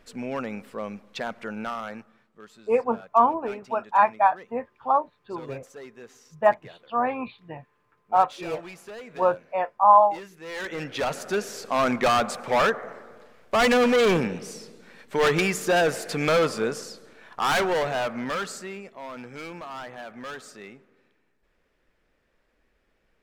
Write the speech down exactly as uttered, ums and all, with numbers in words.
This morning from chapter nine, verses It was uh, only when I got this close to so it let's say this that together. The strangeness what of shall it we say, then? Was at all. Is there injustice on God's part? By no means. For he says to Moses, I will have mercy on whom I have mercy,